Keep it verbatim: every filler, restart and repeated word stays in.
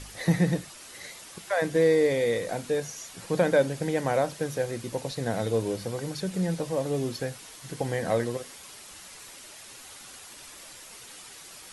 Justamente antes, justamente antes que me llamaras, pensé así, tipo cocinar algo dulce, porque me tenía antojo de algo dulce, de comer algo.